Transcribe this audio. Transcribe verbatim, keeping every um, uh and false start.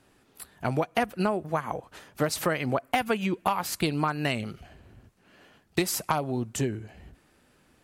And whatever, no, wow. Verse thirteen, whatever you ask in my name, this I will do,